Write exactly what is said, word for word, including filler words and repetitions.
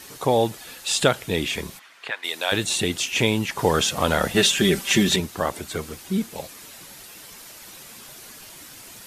called Stuck Nation. Can the United States change course on our history of choosing profits over people?